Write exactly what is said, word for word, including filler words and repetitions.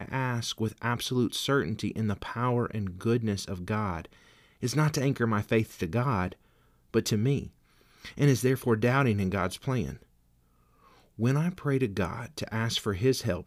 ask with absolute certainty in the power and goodness of God is not to anchor my faith to God, but to me, and is therefore doubting in God's plan. When I pray to God to ask for His help